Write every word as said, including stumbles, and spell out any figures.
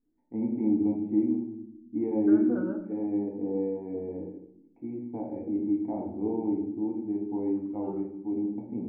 enfim, os antigos. E aí, Aham. é, é, que, sa- e, e casou e tudo, e depois, talvez por, in- assim,